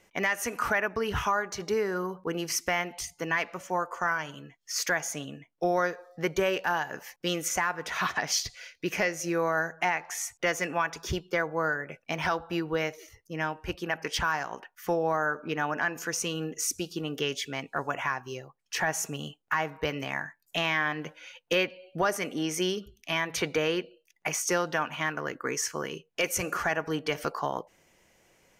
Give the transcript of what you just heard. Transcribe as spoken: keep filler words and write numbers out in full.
And that's incredibly hard to do when you've spent the night before crying, stressing, or the day of being sabotaged because your ex doesn't want to keep their word and help you with, you know, picking up the child for, you know, an unforeseen speaking engagement or what have you. Trust me, I've been there. And it wasn't easy. And to date, I still don't handle it gracefully. It's incredibly difficult.